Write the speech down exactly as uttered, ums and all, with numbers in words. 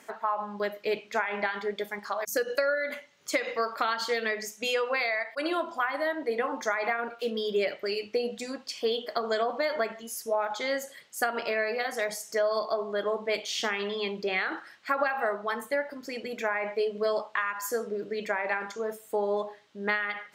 a problem with it drying down to a different color. So third tip or caution, or just be aware, when you apply them, they don't dry down immediately. They do take a little bit, like these swatches, some areas are still a little bit shiny and damp. However, once they're completely dried, they will absolutely dry down to a full matte